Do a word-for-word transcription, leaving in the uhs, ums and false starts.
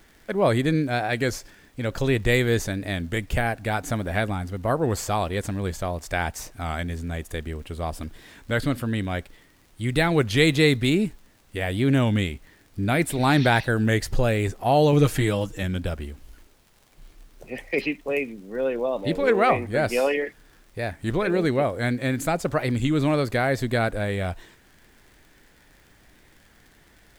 Well, he didn't, uh, I guess, you know, Kalia Davis and, and Big Cat got some of the headlines, but Barber was solid. He had some really solid stats uh, in his Knights debut, which was awesome. Next one for me, Mike. You down with J J B? Yeah, you know me. Knights linebacker makes plays all over the field in the W. He played really well, man. He played well, yes. Gilliard. Yeah, he played really well. And and it's not surprising. I mean, he was one of those guys who got a uh,